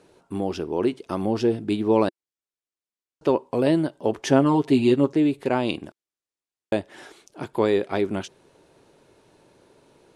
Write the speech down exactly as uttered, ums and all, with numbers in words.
môže voliť a môže byť volený. To len občanov tých jednotlivých krajín. Ako je aj v našej